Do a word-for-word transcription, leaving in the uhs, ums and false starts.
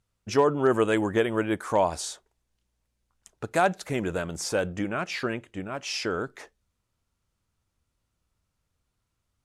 Jordan River they were getting ready to cross. But God came to them and said, do not shrink, do not shirk.